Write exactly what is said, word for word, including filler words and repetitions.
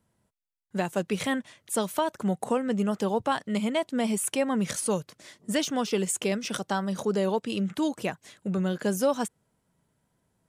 ואף על פי כן, צרפת, כמו כל מדינות אירופה, נהנית מהסכם המכסות. זה שמו של הסכם שחתם האיחוד האירופי עם טורקיה, ובמרכזו